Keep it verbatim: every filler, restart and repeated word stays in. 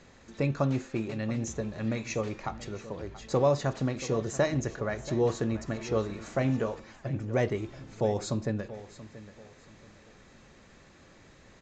Think on your feet in an instant and make sure you capture the footage. So whilst you have to make sure the settings are correct, you also need to make sure that you're framed up and ready for something that